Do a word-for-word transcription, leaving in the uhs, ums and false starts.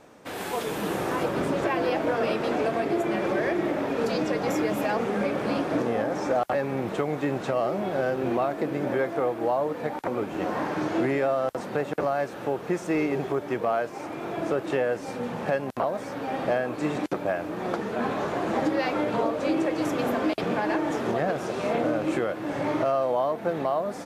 Hi, this is Alia from Aiming Global News Network. Could you introduce yourself briefly? Yes, I am Jong-Jin Chang, and Marketing Director of Wow Technology. We are specialized for P C input device such as pen, mouse, and digital pen. Would you like to introduce me some main products? Yes, uh, sure. Uh, Wow Pen Mouse